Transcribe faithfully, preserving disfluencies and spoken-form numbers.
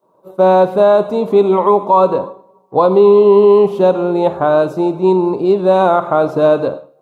النفاثات في العقد ومن شر حاسد إذا حسد.